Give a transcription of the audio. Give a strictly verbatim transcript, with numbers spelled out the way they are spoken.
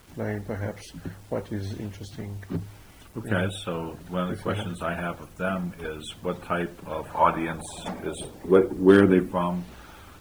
explain perhaps what is interesting. Okay, yeah. So one of the questions I have of them is what type of audience is, what, where are they from,